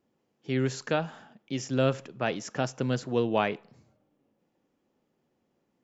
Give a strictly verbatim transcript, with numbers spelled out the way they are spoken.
Hiruscar is loved by its customers worldwide